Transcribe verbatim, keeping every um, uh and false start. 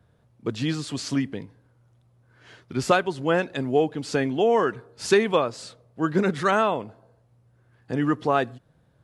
But Jesus was sleeping. The disciples went and woke him, saying, "Lord, save us, we're going to drown." And he replied,